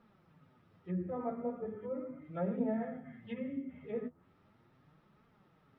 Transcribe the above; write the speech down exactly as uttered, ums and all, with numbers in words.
इसका मतलब बिल्कुल नहीं है कि इस